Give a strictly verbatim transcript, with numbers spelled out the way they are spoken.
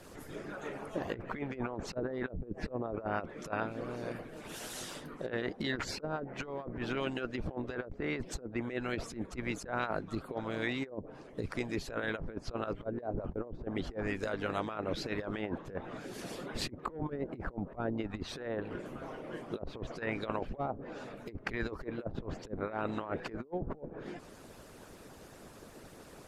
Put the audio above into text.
Eh, quindi non sarei la persona adatta. Eh, il saggio ha bisogno di ponderatezza, di meno istintività di come io, e quindi sarei la persona sbagliata. Però se mi chiedi di dargli una mano seriamente, siccome i compagni di Shell la sostengono qua e credo che la sosterranno anche dopo,